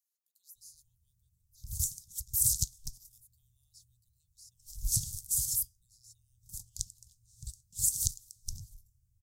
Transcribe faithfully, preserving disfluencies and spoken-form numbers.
because this is what we did. Last week and he was saying necessarily